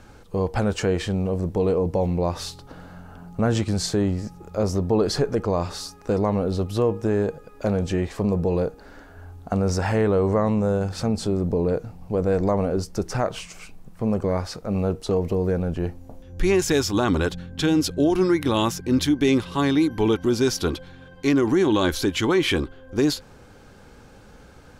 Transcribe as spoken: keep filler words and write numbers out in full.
or penetration of the bullet or bomb blast. And as you can see, as the bullets hit the glass, the laminators absorb the energy from the bullet, and there's a halo around the centre of the bullet where the laminate is detached from the glass and absorbed all the energy. P S S laminate turns ordinary glass into being highly bullet resistant. In a real-life situation, this